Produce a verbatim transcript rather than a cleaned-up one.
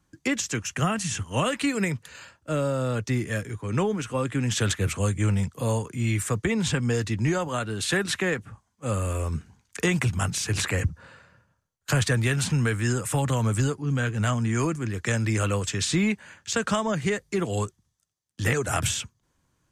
et styks gratis rådgivning. Uh, det er økonomisk rådgivning, selskabsrådgivning, og i forbindelse med dit nyoprettede selskab, uh, enkeltmandsselskab, Christian Jensen med videre, foredrag med videre udmærket navn i øvrigt, vil jeg gerne lige have lov til at sige, så kommer her et råd. Lav et apps.